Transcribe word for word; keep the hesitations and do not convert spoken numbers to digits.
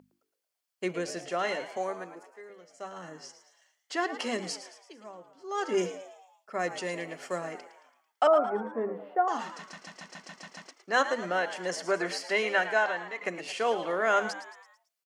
He was a giant foreman with fearless eyes. "Judkins, you're all bloody," cried Jane in a fright. "Oh, you've been shot." "Nothing much, Miss Withersteen. I got a nick in the shoulder. I'm